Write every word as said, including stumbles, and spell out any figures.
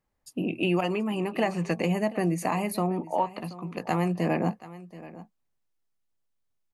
Y, igual me imagino que las estrategias de aprendizaje son otras completamente, ¿verdad?